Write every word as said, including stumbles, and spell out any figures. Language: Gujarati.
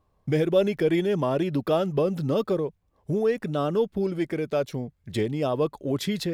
મહેરબાની કરીને મારી દુકાન બંધ ન કરો. હું એક નાનો ફૂલ વિક્રેતા છું, જેની આવક ઓછી છે.